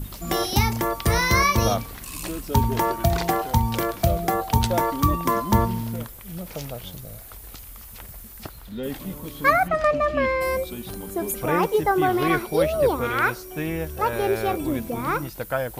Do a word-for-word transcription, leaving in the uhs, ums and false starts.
Так. Це йде отак, і воно тут вулиця. Ну там далі, так. Для якихось робіт цей смак. В принципі, ви хочете перевести відповідність така, як